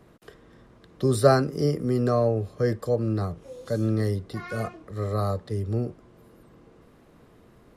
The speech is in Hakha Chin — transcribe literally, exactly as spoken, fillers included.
Tuzaan i mino hawikomnak kan ngei tikah ra ra te mu.